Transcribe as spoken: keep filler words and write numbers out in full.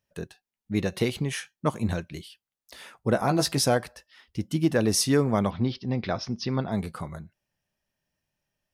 weder technisch noch inhaltlich. Oder anders gesagt, die Digitalisierung war noch nicht in den Klassenzimmern angekommen.